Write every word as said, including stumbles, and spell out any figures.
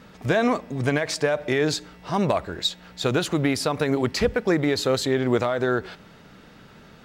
Then the next step is humbuckers. So this would be something that would typically be associated with either